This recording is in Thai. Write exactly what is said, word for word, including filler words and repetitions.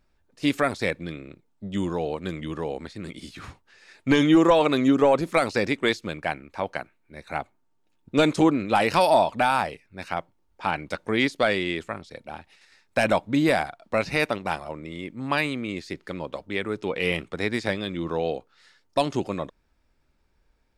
ที่ฝรั่งเศสหนึ่งยูโรหนึ่งยูโรไม่ใช่หนึ่ง อี ยูหนึ่งยูโรกับหนึ่งยูโรที่ฝรั่งเศสที่กรีซเหมือนกันเท่ากันนะครับเงินทุนไหลเข้าออกได้นะครับผ่านจากกรีซไปฝรั่งเศสได้แต่ดอกเบี้ยประเทศต่างๆเหล่านี้ไม่มีสิทธิ์กำหนดดอกเบี้ยด้วยตัวเองประเทศที่ใช้เงินยูโรต้องถูกกำหนด